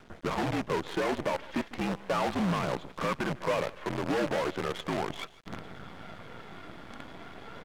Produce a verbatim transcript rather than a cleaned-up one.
The Home Depot sells about fifteen thousand miles of carpeted product from the roll bars in our stores.